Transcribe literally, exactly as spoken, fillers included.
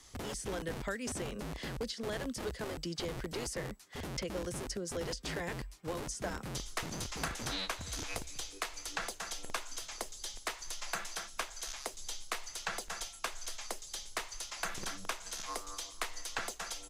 East London party scene, which led him to become a D J and producer. Take a listen to his latest track, Won't Stop.